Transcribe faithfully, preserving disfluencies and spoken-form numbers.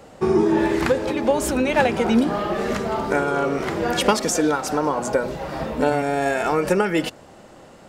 Votre plus beau souvenir à l'Académie? Euh, je pense que c'est le lancement mardi dernier. Euh, on a tellement vécu